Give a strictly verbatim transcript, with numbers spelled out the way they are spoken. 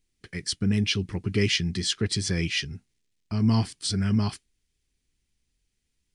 exponential propagation, discretization, um, after, um, after